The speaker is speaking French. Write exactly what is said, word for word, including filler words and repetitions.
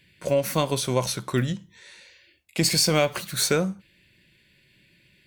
pour enfin recevoir ce colis. Qu'est-ce que ça m'a appris tout ça ?